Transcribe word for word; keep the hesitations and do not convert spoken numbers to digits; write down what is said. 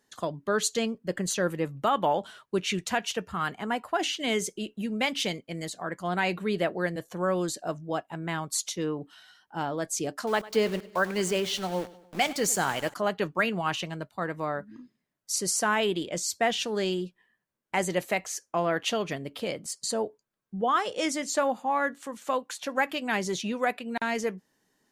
It's called Bursting the Conservative Bubble, which you touched upon. And my question is, you mentioned in this article, and I agree that we're in the throes of what amounts to, uh, let's see, a collective and organizational menticide, a collective brainwashing on the part of our society, especially as it affects all our children, the kids. So why is it so hard for folks to recognize this? You recognize it,